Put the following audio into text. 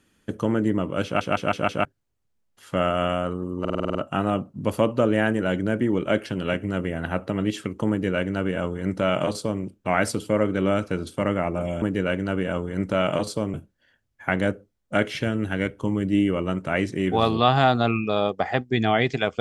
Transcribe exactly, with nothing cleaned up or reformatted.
الكوميدي ما بقاش أش أش أش أش أش. فأنا بفضل يعني الأجنبي والأكشن الأجنبي، يعني حتى ماليش في الكوميدي الأجنبي أوي. أنت أصلا لو عايز تتفرج دلوقتي تتفرج على الكوميدي الأجنبي أوي، أنت أصلا حاجات أكشن حاجات كوميدي، ولا أنت عايز إيه بالظبط؟ والله انا ال- بحب نوعيه الافلام